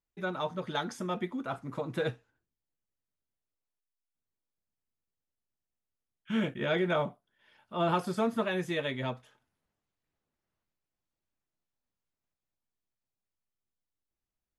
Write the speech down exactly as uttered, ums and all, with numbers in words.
dann auch noch langsamer begutachten konnte. Ja, genau. Äh, Hast du sonst noch eine Serie gehabt?